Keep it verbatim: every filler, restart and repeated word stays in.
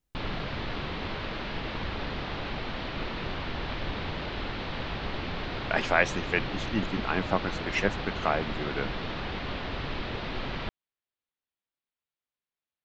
Ich weiß nicht, wenn ich nicht ein einfaches Geschäft betreiben würde.